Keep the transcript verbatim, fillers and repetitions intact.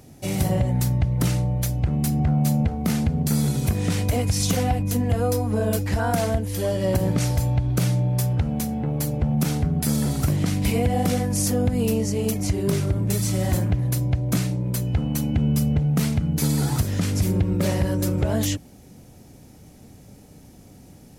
Extracting overconfidence, hidden so easy to pretend. Too bad the rush